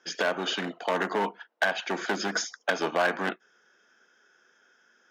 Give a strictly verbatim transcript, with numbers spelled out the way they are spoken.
establishing particle astrophysics as a vibrant